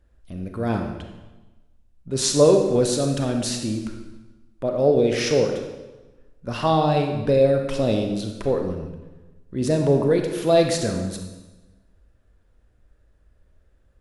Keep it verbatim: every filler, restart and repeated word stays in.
in the ground. The slope was sometimes steep, but always short. The high, bare plains of Portland resemble great flagstones